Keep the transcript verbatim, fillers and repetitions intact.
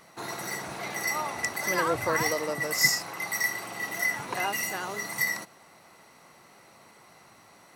I'm going to record a little of this. Yeah, sounds.